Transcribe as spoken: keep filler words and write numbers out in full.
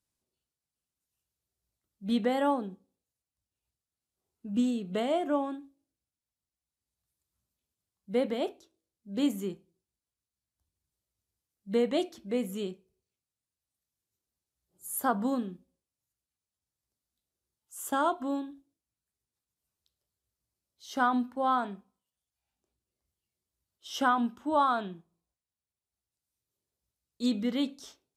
biberon, biberon. Bebek bezi, bebek bezi. Sabun, sabun. Şampuan, şampuan. İbrik,